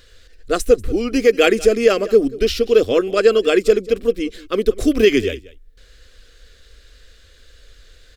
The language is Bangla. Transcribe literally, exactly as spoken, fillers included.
রাস্তার ভুল দিকে গাড়ি চালিয়ে আমাকে উদ্দেশ্য করে হর্ন বাজানো গাড়ি চালকদের প্রতি আমি তো খুব রেগে যাই।